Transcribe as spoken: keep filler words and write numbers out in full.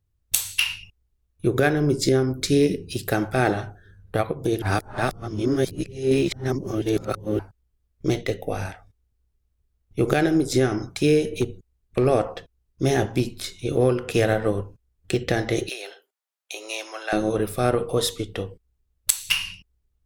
Uganda Museum tye i Kampala dok obedo me tekwaro. Uganda Museum tye i plot me abic i Old Kira Road ki Tante Hill i nge Mulago Referral Hospital.